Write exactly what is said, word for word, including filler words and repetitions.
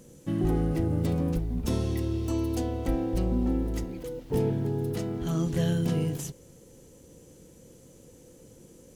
Although it's